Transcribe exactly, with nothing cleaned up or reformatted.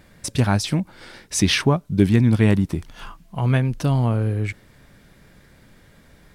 Inspiration, ces choix deviennent une réalité. En même temps, euh, je...